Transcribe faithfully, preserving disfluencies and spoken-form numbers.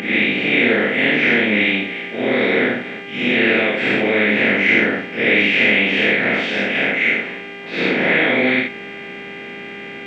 Here, entering the boiler, heat it up to boiling temperature, base change at constant temperature. So right now, we